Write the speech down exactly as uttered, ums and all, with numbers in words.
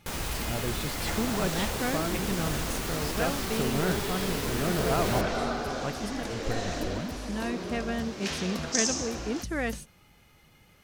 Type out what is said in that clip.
Uh, there's just too much fun stuff to learn, to learn about. Like, isn't it incredibly boring? No, Kevin, it's incredibly interesting.